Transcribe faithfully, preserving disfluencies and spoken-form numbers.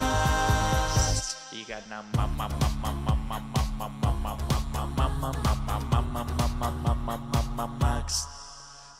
Iga na mama mama mama mama mama mama mama mama mama mama mama Max.